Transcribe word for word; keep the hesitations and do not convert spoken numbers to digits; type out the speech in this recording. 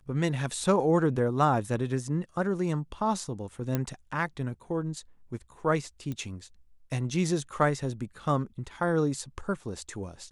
But men have so ordered their lives that it is utterly impossible for them to act in accordance with Christ's teachings, and Jesus Christ has become entirely superfluous to us.